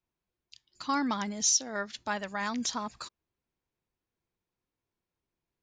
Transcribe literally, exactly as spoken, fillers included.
Carmine is served by the Round Top